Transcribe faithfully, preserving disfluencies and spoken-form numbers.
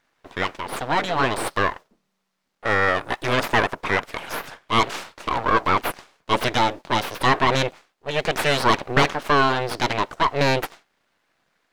Okay, so where do you want to start? Uh, you want to start with the podcast. That's, that's, that's a good place to start. But I mean, well, you could choose like microphones, getting equipment,